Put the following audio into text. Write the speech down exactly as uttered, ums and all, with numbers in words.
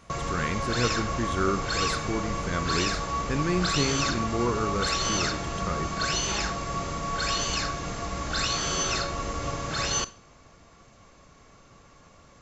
strains that have been preserved by sporting families and maintained in more or less purity to type.